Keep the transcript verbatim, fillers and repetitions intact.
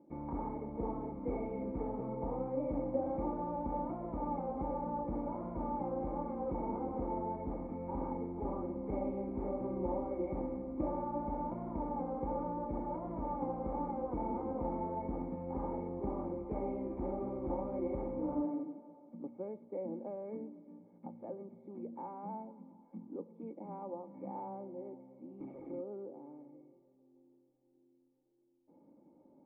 First day on earth, I fell into your eyes. Look at how our galaxies collide.